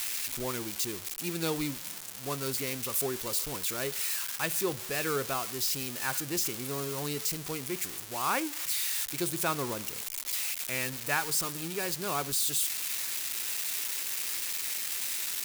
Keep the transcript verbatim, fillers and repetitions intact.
one or week two, even though we won those games by forty plus points, right? I feel better about this team after this game, even though it was only a ten-point victory. Why? Because we found the run game. And that was something, and you guys know, I was just